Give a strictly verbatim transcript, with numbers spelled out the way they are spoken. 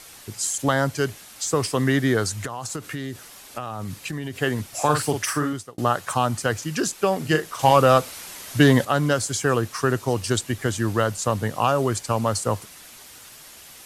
It's slanted. Social media is gossipy, um, communicating partial truths that lack context. You just don't get caught up being unnecessarily critical just because you read something. I always tell myself